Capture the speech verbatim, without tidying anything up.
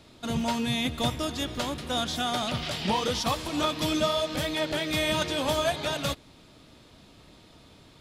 মনে কত যে প্রত্যাশা, মোর স্বপ্নগুলো ভেঙে ভেঙে আজ হয়ে গেল